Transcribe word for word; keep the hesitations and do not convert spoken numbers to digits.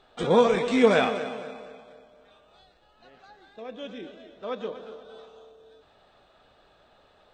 ਹੋਰ ਕੀ ਹੋਇਆ ਤਵੱਜੋ ਜੀ ਤਵੱਜੋ